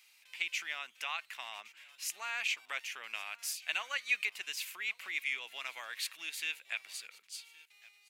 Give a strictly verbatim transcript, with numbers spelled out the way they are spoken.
patreon.com slash retronauts, and I'll let you get to this free preview of one of our exclusive episodes.